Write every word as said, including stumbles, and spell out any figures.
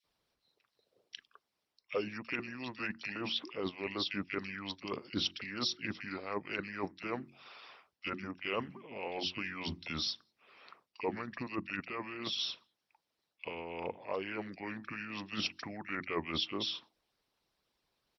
Uh, you can use the Eclipse as well as you can use the S T S. If you have any of them, then you can also use this. Coming to the database, uh, I am going to use these two databases.